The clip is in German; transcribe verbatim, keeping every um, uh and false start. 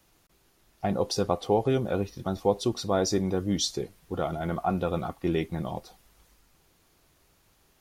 Ein Observatorium errichtet man vorzugsweise in der Wüste oder an einem anderen abgelegenen Ort.